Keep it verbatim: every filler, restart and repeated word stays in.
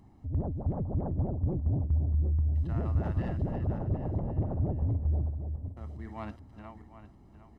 Dial that in. Uh, we wanted to know. We wanted to know.